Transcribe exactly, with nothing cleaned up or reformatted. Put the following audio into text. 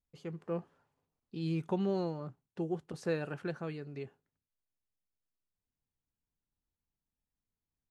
ejemplo, y cómo tu gusto se refleja hoy en día.